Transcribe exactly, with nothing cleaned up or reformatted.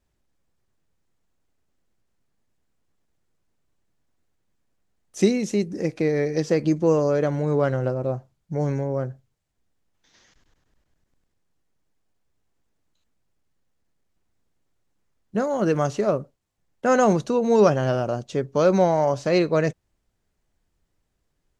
Sí, sí, es que ese equipo era muy bueno, la verdad. Muy, muy bueno. No, demasiado. No, no, estuvo muy buena, la verdad. Che, podemos seguir con esto.